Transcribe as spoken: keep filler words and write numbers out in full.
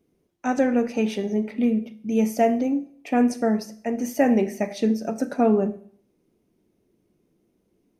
Other locations include the ascending, transverse and descending sections of the colon.